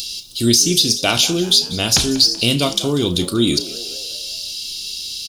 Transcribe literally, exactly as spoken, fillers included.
He received his bachelor's, master's, and doctoral degrees